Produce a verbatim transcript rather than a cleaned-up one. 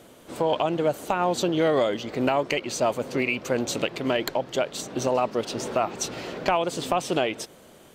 For under a thousand euros, you can now get yourself a three D printer that can make objects as elaborate as that. Carl, this is fascinating.